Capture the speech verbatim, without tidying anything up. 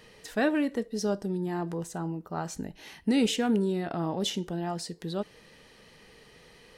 Favorite эпизод у меня был самый классный. Ну и еще мне э, очень понравился эпизод